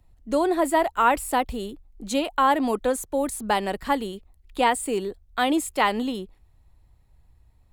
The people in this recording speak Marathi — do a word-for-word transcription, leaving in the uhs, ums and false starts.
दोन हजार आठ साठी जे.आर. मोटरस्पोर्ट्स बॅनरखाली कॅसील आणि स्टॅन्ली